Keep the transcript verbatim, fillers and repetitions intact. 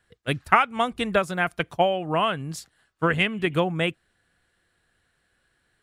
Like, Todd Monken doesn't have to call runs for him to go make